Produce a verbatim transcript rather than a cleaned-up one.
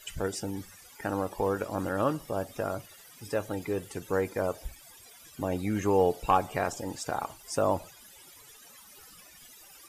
each person kind of record on their own, but uh, it's definitely good to break up my usual podcasting style. So